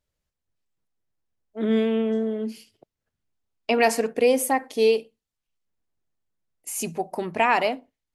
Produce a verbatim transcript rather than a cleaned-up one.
Mm, è una sorpresa che si può comprare?